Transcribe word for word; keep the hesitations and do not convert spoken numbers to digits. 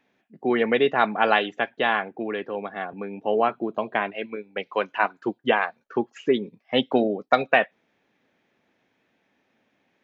กูยังไม่ได้ทำอะไรสักอย่างกูเลยโทรมาหามึงเพราะว่ากูต้องการให้มึงเป็นคนทำทุกอย่างทุกสิ่งให้กูตั้งแต่